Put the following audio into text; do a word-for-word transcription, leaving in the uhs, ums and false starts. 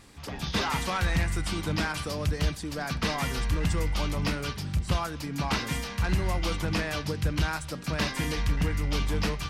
Try to answer to the master or the M C rap goddess. No joke on the lyric, sorry to be modest. I knew I was the man with the master plan to make you wiggle and jiggle